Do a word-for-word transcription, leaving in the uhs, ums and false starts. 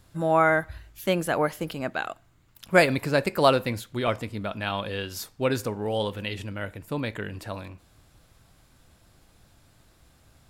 more things that we're thinking about. Right, I mean, because I think a lot of the things we are thinking about now is what is the role of an Asian American filmmaker in telling